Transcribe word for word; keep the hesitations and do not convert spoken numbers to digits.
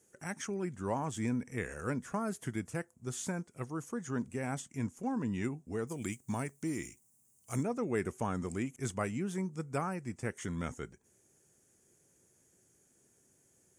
actually draws in air and tries to detect the scent of refrigerant gas, informing you where the leak might be. Another way to find the leak is by using the dye detection method.